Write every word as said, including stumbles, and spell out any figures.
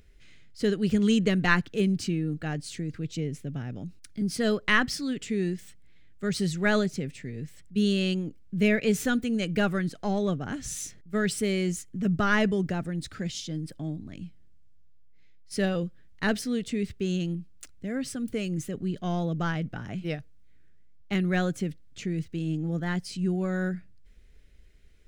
so that we can lead them back into God's truth, which is the Bible. And so absolute truth versus relative truth, being there is something that governs all of us versus the Bible governs Christians only. So absolute truth being there are some things that we all abide by. Yeah. And relative truth being, well, that's your